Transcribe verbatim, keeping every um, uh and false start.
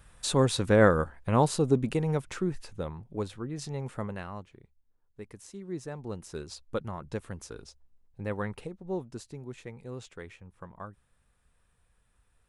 source of error, and also the beginning of truth to them, was reasoning from analogy. They could see resemblances, but not differences, and they were incapable of distinguishing illustration from argument.